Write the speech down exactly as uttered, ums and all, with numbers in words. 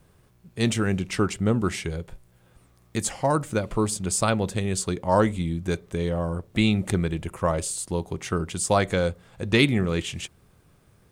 enter into church membership, it's hard for that person to simultaneously argue that they are being committed to Christ's local church. It's like a, a dating relationship.